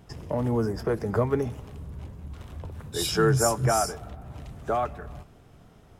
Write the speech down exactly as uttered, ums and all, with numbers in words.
Only was expecting company? They Jesus. Sure as hell got it. Doctor,